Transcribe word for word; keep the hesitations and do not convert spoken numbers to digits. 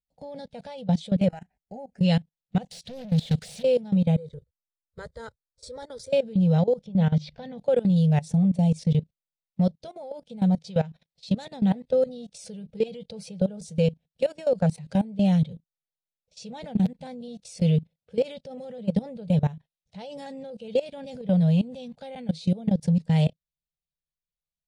標高の高い場所では、オークや松等の植生が見られる。また、島の西部には大きなアシカのコロニーが存在する。最も大きな町は、島の南東に位置するプエルトセドロスで、漁業が盛んである。島の南端に位置するプエルトモロレドンドでは、対岸のゲレーロネグロの塩田からの塩の積み替え、